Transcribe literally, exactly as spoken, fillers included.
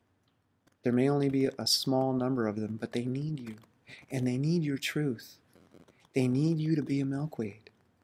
There may only be a small number of them, but they need you. And they need your truth. They need you to be a milkweed.